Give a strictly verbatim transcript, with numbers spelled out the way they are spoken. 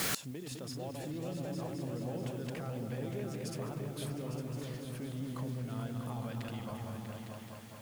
mit das Wort führen, wenn auch nur remote, wird Karin Belge. Sie ist Verhandlungsführerin für die kommunalen Arbeitgeber.